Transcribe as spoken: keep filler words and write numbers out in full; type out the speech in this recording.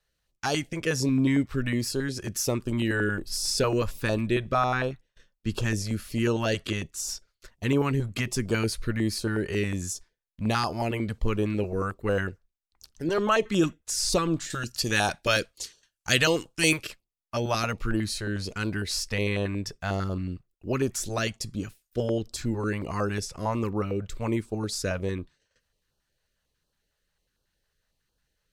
I think as new producers, it's something you're so offended by because you feel like it's anyone who gets a ghost producer is not wanting to put in the work where, and there might be some truth to that, but I don't think a lot of producers understand um, what it's like to be a full touring artist on the road twenty-four seven.